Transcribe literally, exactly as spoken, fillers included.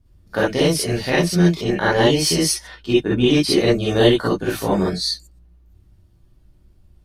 Contains enhancement in analysis capability and numerical performance.